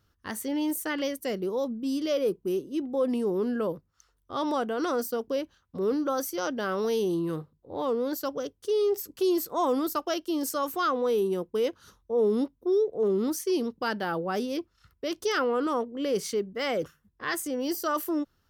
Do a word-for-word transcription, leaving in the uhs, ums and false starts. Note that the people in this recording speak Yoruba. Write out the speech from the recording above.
Àṣírí-ń-sálé tẹ̀lé, ó bi í léèrè pé ibo ni òun ń lọ. Ọmọ ọ̀dọ̀ náà sọ pé mò ń lọ sí ọ̀dọ̀ àwọn èèyàn. Oòrùn sọ pé kí n kí n oòrùn sọ pé kí n sọ fún àwọn èèyàn pé òun kú òun sì ń padà wáyé, pé kí àwọn náà lè ṣe bẹ́ẹ̀. Àṣírí sọ fún un